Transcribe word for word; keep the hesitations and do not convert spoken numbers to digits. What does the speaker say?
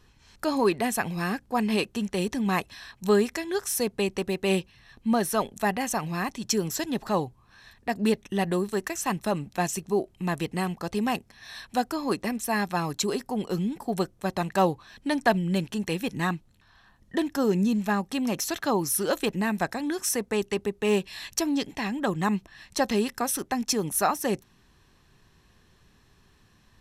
cơ hội đa dạng hóa quan hệ kinh tế thương mại với các nước xê pê tê pê pê, mở rộng và đa dạng hóa thị trường xuất nhập khẩu, đặc biệt là đối với các sản phẩm và dịch vụ mà Việt Nam có thế mạnh, và cơ hội tham gia vào chuỗi cung ứng khu vực và toàn cầu, nâng tầm nền kinh tế Việt Nam. Đơn cử nhìn vào kim ngạch xuất khẩu giữa Việt Nam và các nước xê pê tê pê pê trong những tháng đầu năm cho thấy có sự tăng trưởng rõ rệt